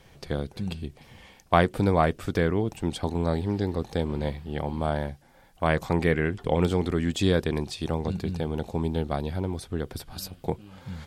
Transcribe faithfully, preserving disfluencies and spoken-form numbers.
돼요. 특히 음. 와이프는 와이프대로 좀 적응하기 힘든 것 때문에 이 엄마와의 관계를 어느 정도로 유지해야 되는지 이런 것들 음. 때문에 고민을 많이 하는 모습을 옆에서 봤었고 음.